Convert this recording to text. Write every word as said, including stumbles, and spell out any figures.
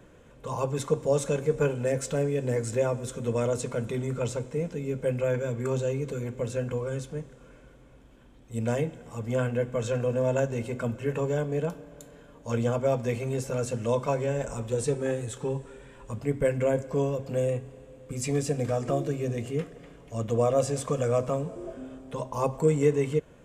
तो आप इसको पॉज करके फिर नेक्स्ट टाइम या नेक्स्ट डे आप इसको दोबारा से कंटिन्यू कर सकते हैं। तो ये पेन ड्राइव है, अभी हो जाएगी। तो एट परसेंट होगा इसमें, ये नाइन, अब यहाँ हंड्रेड परसेंट होने वाला है। देखिए कंप्लीट हो गया है मेरा। और यहाँ पे आप देखेंगे इस तरह से लॉक आ गया है। अब जैसे मैं इसको अपनी पेन ड्राइव को अपने पीसी में से निकालता हूँ तो ये देखिए, और दोबारा से इसको लगाता हूँ तो आपको ये देखिए